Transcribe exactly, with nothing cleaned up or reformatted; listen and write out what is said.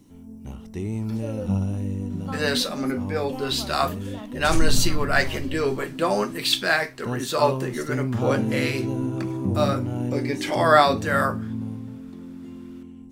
This, I'm going to build this stuff, and I'm going to see what I can do, but don't expect the result that you're going to put a, a, a guitar out there